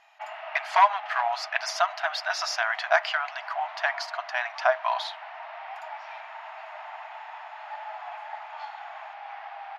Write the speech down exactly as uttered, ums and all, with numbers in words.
In formal prose, it is sometimes necessary to accurately quote text containing typos.